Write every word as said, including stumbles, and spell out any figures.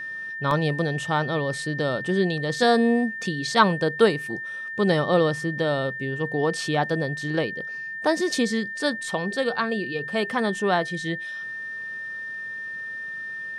然后你也不能穿俄罗斯的，就是你的身体上的队服不能有俄罗斯的比如说国旗啊等等之类的。但是其实这从这个案例也可以看得出来，其实